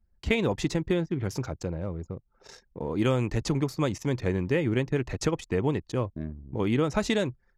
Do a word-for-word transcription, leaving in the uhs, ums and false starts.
케인 없이 챔피언스 결승 갔잖아요. 그래서 어, 이런 대체 공격수만 있으면 되는데 요렌테를 대책 없이 내보냈죠. 음. 뭐 이런 사실은